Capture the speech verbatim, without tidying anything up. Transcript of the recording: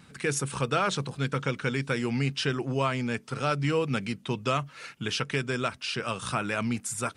כסף חדש, התוכנית הכלכלית היומית של וויינט רדיו. נגיד תודה לשקד אלת שערכה, לעמית זק